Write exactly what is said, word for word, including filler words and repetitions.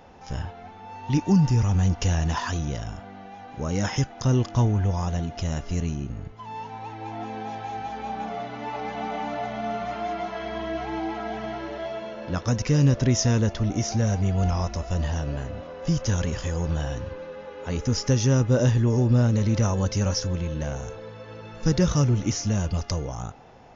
لأنذر من كان حيا ويحق القول على الكافرين. لقد كانت رسالة الإسلام منعطفا هاما في تاريخ عمان، حيث استجاب أهل عمان لدعوة رسول الله فدخلوا الإسلام طوعا،